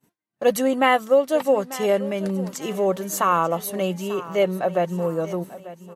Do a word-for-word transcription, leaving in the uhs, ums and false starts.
Rydw i'n meddwl dy fod ti yn mynd i fod yn sâl os wnei di ddim yfed mwy o ddŵr.